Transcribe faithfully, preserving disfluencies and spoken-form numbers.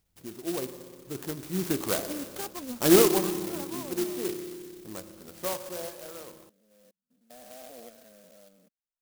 It was always the computer crash. I know it wasn't me, but it did. It might have been a software error.